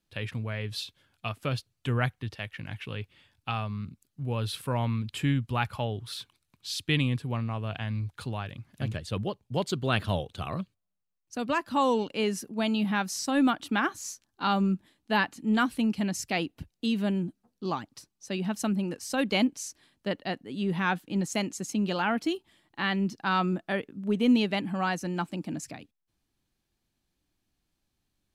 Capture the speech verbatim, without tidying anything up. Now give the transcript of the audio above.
gravitational waves, uh, first direct detection actually, um, was from two black holes spinning into one another and colliding. And okay, so what what's a black hole, Tara? So a black hole is when you have so much mass um, that nothing can escape, even light. So you have something that's so dense that, uh, that you have, in a sense, a singularity, and um, uh, within the event horizon, nothing can escape.